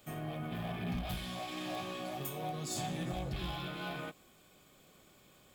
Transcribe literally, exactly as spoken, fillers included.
この白い